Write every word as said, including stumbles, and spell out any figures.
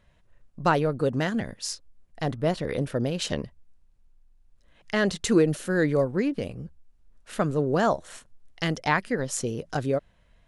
by your good manners and better information, and to infer your reading from the wealth and accuracy of your